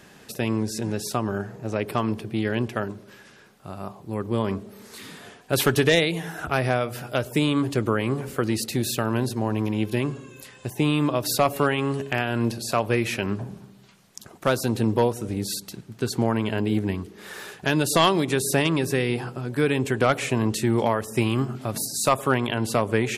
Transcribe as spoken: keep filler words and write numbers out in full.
things in this summer as I come to be your intern, uh, Lord willing. As for today, I have a theme to bring for these two sermons, morning and evening, a theme of suffering and salvation, present in both of these this morning and evening. And the song we just sang is a, a good introduction into our theme of suffering and salvation.